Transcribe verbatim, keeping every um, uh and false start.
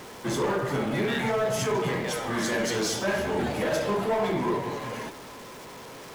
Resort Community Art Showcase presents a special guest performing group.